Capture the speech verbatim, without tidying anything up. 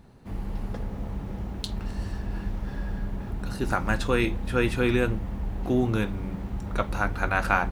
ก็คือสามารถช่วยช่วยช่วยเรื่องกู้เงินกับทางธนาคาร